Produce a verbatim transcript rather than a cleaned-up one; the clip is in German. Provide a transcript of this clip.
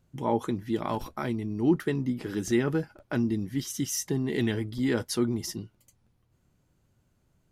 brauchen wir auch eine notwendige Reserve an den wichtigsten Energieerzeugnissen.